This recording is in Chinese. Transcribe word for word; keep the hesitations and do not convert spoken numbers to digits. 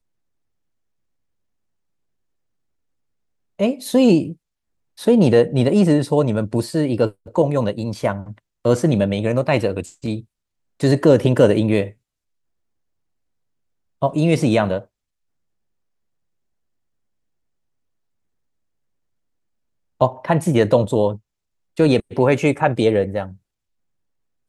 哎，所以所以你的你的意思是说，你们不是一个共用的音箱，而是你们每个人都戴着耳机，就是各听各的音乐。哦，音乐是一样的。哦，看自己的动作，就也不会去看别人这样。